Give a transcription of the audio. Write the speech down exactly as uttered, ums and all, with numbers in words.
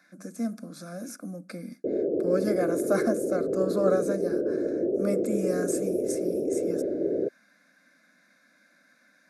de tiempo, ¿sabes? Como que puedo llegar hasta estar dos horas allá metida, sí, sí, sí, es